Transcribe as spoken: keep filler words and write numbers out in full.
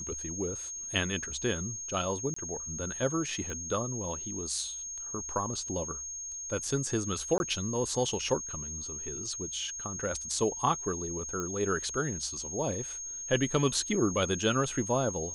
sympathy with and interest in Giles Winterbourne than ever she had done while he was her promised lover. That since his misfortune, those social shortcomings of his, which contrasted so awkwardly with her later experiences of life, had become obscured by the generous revival